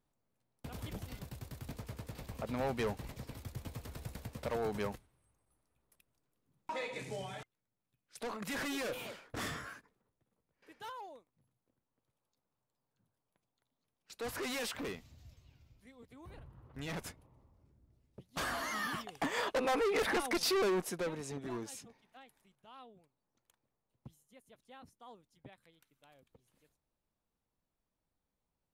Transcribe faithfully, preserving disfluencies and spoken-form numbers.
Одного убил. Второго убил. Что? Где Хае? Ты даун! Что с Хаешкой? Ты, ты умер? Нет. Она наверх отскочила и вот сюда приземлилась. Ты даун. Пиздец, я в тебя встал, и в тебя Хае кидаю, пиздец.